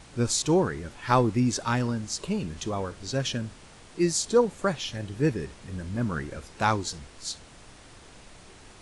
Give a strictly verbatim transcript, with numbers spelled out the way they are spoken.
The story of how these islands came into our possession is still fresh and vivid in the memory of thousands.